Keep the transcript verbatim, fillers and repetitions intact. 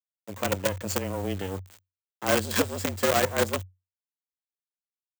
quite a bit considering what we do. I was just listening to, I, I was listening